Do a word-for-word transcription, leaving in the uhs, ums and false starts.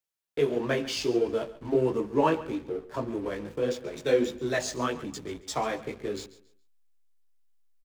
it will make sure that more of the right people come your way in the first place. Those less likely to be tire kickers,